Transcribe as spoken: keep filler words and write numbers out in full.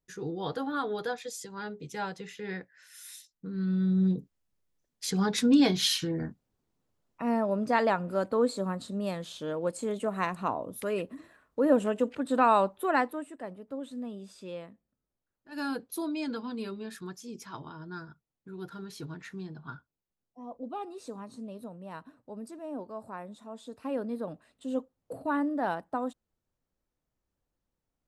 我的话，我倒是喜欢比较就是，嗯，喜欢吃面食。哎，我们家两个都喜欢吃面食，我其实就还好，所以我有时候就不知道做来做去，感觉都是那一些。那个做面的话，你有没有什么技巧啊？那如果他们喜欢吃面的话，呃，我不知道你喜欢吃哪种面啊？我们这边有个华人超市，它有那种就是宽的刀